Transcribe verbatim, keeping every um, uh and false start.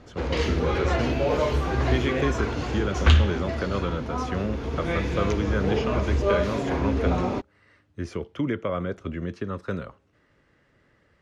Sur France de natation, éjecter cet outil à l'attention des entraîneurs de natation afin de favoriser un échange d'expérience sur l'entraînement et sur tous les paramètres du métier d'entraîneur.